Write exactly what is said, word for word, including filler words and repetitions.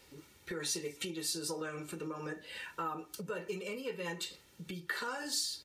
parasitic fetuses alone for the moment. Um, but in any event, because